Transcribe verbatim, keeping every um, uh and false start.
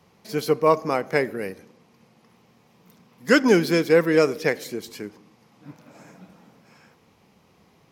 It's just above my pay grade. Good news is every other text is too.